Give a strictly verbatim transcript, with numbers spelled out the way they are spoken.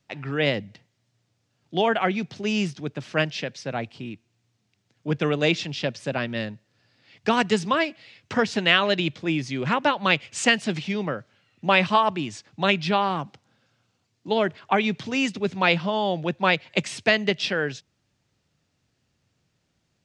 grid. Lord, are you pleased with the friendships that I keep, with the relationships that I'm in? God, does my personality please you? How about my sense of humor, my hobbies, my job? Lord, are you pleased with my home, with my expenditures?